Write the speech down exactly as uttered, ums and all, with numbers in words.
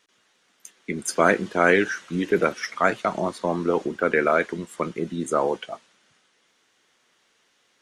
Im zweiten Teil spielte das Streicherensemble unter der Leitung von Eddie Sauter.